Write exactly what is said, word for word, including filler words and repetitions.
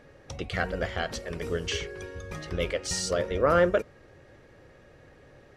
the Cat in the Hat and the Grinch to make it slightly rhyme, but